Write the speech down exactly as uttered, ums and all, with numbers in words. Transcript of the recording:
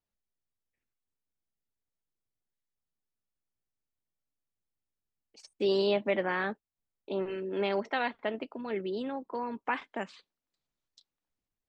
Sí, es verdad. Em, me gusta bastante como el vino con pastas.